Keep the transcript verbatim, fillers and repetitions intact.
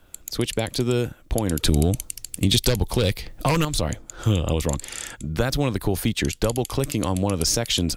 switch back to the pointer tool. You just double click. Oh, no, I'm sorry. I was wrong. That's one of the cool features. Double clicking on one of the sections